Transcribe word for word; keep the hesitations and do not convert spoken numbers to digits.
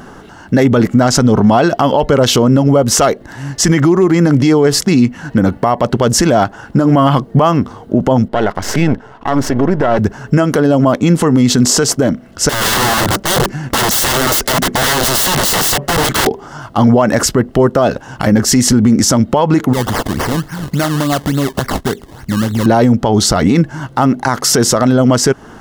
Naibalik na sa normal ang operasyon ng website. Siniguro rin ng D O S T na nagpapatupad sila ng mga hakbang upang palakasin ang seguridad ng kanilang mga information system sa sa publiko. Ang One Expert Portal ay nagsisilbing isang public registration ng mga Pinoy expert na naglalayong pahusayin ang access sa kanilang mga